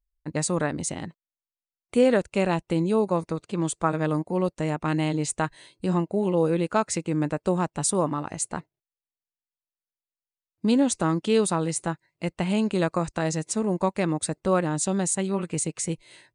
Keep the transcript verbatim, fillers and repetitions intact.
ja suremiseen. Tiedot kerättiin YouGov-tutkimuspalvelun kuluttajapaneelista, johon kuuluu yli kaksikymmentätuhatta suomalaista. Minusta on kiusallista, että henkilökohtaiset surun kokemukset tuodaan somessa julkisiksi,